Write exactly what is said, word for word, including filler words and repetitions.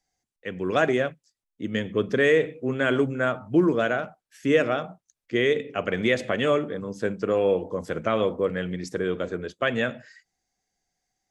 en Bulgaria y me encontré una alumna búlgara ciega que aprendía español en un centro concertado con el Ministerio de Educación de España